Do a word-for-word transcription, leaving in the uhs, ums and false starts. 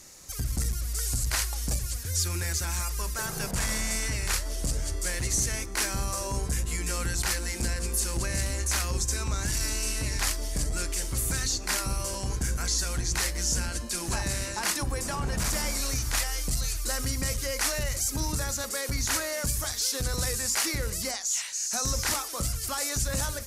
Soon as I hop up out the bed, ready, set, go, you know there's really nothing to it. Toes to my head, looking professional. I show these niggas how to do it. I do it on a daily. Let me make it clear. Smooth as a baby's rear, fresh in the latest gear. Yes, hella proper. Fly as a helicopter.